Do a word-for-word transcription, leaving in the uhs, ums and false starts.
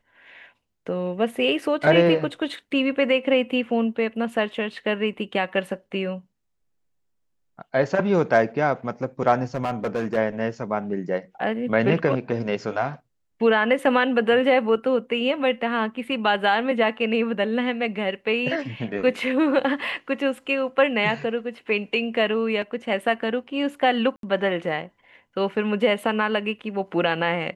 तो बस यही सोच रही अरे थी, कुछ कुछ टीवी पे देख रही थी, फोन पे अपना सर्च सर्च कर रही थी क्या कर सकती हूँ। ऐसा भी होता है क्या, मतलब पुराने सामान बदल जाए नए सामान मिल जाए? अरे मैंने बिल्कुल। कहीं कहीं नहीं सुना। पुराने सामान बदल जाए वो तो होते ही है, बट हाँ किसी बाजार में जाके नहीं बदलना है, मैं घर पे ही कुछ कुछ उसके ऊपर नया करूँ, कुछ पेंटिंग करूँ या कुछ ऐसा करूँ कि उसका लुक बदल जाए, तो फिर मुझे ऐसा ना लगे कि वो पुराना है।